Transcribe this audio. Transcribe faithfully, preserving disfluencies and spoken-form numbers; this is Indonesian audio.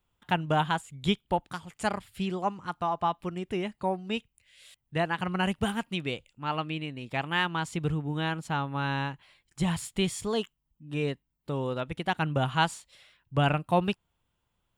akan bahas geek, pop culture, film atau apapun itu ya, komik. Dan akan menarik banget nih Be malam ini nih, karena masih berhubungan sama Justice League gitu. Tapi kita akan bahas bareng komik